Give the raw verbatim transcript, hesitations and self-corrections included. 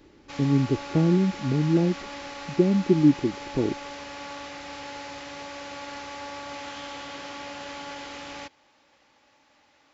and in the silent moonlight John Dolittle spoke.